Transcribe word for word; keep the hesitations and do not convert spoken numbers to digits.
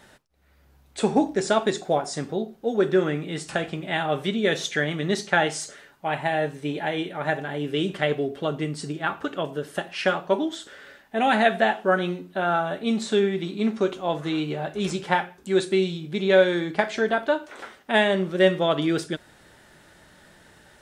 To hook this up is quite simple. All we're doing is taking our video stream. In this case, I have the A, I have an A V cable plugged into the output of the Fat Shark goggles, and I have that running uh, into the input of the uh, EasyCap U S B video capture adapter, and then via the U S B.